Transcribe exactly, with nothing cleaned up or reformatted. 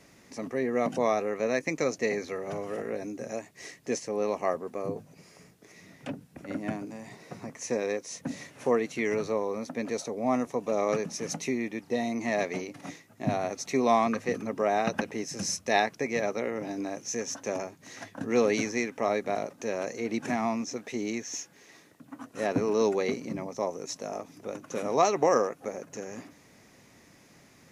some pretty rough water, but I think those days are over, and uh, just a little harbor boat. And uh, like I said, it's forty-two years old, and it's been just a wonderful boat. It's just too dang heavy. Uh, it's too long to fit in the Brat. The pieces stacked together, and it's just uh, really easy. Probably about uh, eighty pounds a piece. Added a little weight, you know, with all this stuff. But uh, a lot of work, but... Uh,